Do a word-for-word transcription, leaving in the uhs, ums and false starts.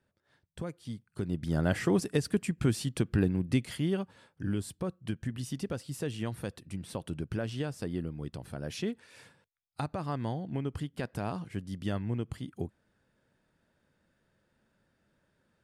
Toi qui connais bien la chose, est-ce que tu peux, s'il te plaît, nous décrire le spot de publicité? Parce qu'il s'agit en fait d'une sorte de plagiat, ça y est, le mot est enfin lâché. Apparemment, Monoprix Qatar, je dis bien Monoprix au